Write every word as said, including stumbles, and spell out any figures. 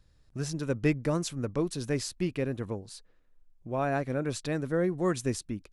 Listen to the big guns from the boats as they speak at intervals. Why, I can understand the very words they speak.